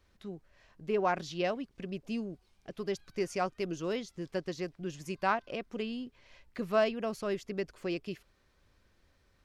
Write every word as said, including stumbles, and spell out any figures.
deu à região e que permitiu a todo este potencial que temos hoje, de tanta gente nos visitar, é por aí que veio não só o investimento que foi aqui